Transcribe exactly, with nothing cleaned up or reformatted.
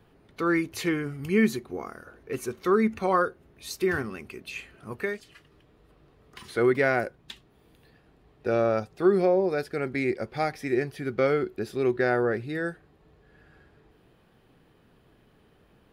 three two music wire. It's a three-part steering linkage, okay? So we got the through hole that's going to be epoxied into the boat, this little guy right here.